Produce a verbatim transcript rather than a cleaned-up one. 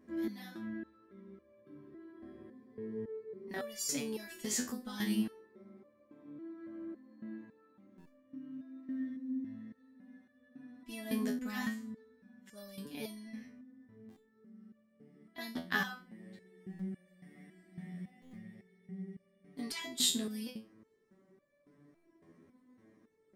And now, noticing your physical body. Feeling the breath flowing in and out. Intentionally